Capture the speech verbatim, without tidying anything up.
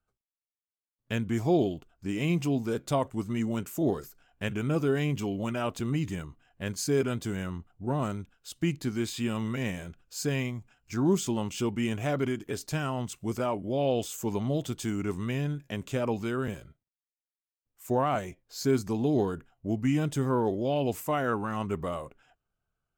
And behold, the angel that talked with me went forth, and another angel went out to meet him, and said unto him, Run, speak to this young man, saying, Jerusalem shall be inhabited as towns without walls for the multitude of men and cattle therein. For I, says the Lord, will be unto her a wall of fire round about,